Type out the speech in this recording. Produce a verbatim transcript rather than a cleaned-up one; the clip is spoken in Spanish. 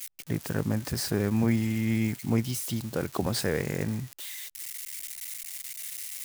Literalmente se ve muy, muy distinto al cómo se ve en,